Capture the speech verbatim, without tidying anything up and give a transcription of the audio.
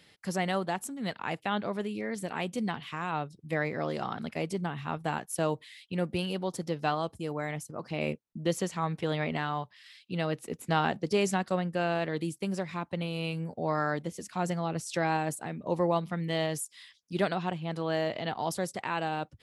Cause I know that's something that I found over the years that I did not have very early on. Like I did not have that. So, you know, being able to develop the awareness of, okay, this is how I'm feeling right now. You know, it's, it's not, the day's not going good, or these things are happening, or this is causing a lot of stress. I'm overwhelmed from this. You don't know how to handle it. And it all starts to add up.